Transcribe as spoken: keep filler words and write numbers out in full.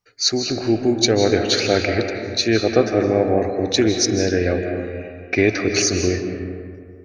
Сүүлэн хүү бүгж аваад явчихлаа гэхэд чи гадаад хормоогоор хужир эзнээрээ яв гээд хөдөлсөнгүй.